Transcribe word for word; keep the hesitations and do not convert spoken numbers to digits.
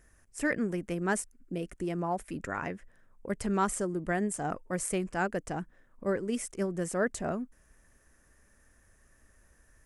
Certainly they must make the Amalfi Drive, or Tommaso Lubrenza, or Saint Agata, or at least Il Deserto.